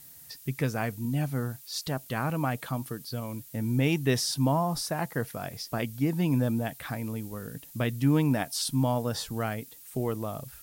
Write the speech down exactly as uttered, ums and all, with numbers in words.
because I've never stepped out of my comfort zone and made this small sacrifice by giving them that kindly word, by doing that smallest right for love.